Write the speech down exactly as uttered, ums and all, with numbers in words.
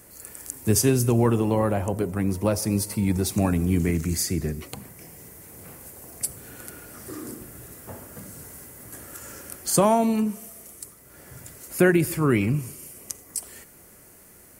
This is the word of the Lord. I hope it brings blessings to you this morning. You may be seated. Psalm thirty-three